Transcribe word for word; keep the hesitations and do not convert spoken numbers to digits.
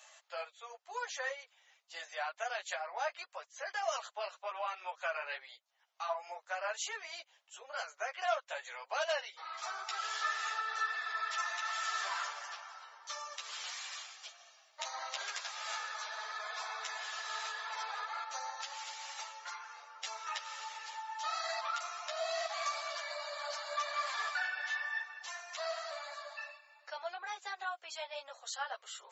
ترڅو پوه شئ چې زیاتره چارواکي په څه ډول خپل خپلوان مقرروي او مقرر شوي څومره زده کړه او تجربه لري. که مو لومړی ځان راوپېژنئ نو خوشحاله به شو.